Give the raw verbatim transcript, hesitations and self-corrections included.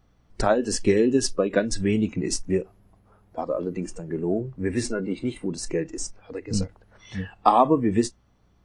Teil des Geldes bei ganz wenigen ist. Wir, da hat er allerdings dann gelogen. Wir wissen natürlich nicht, wo das Geld ist, hat er gesagt. Mhm. Aber wir wissen,